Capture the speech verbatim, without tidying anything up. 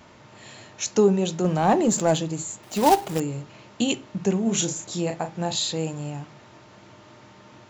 что между нами сложились теплые и дружеские отношения.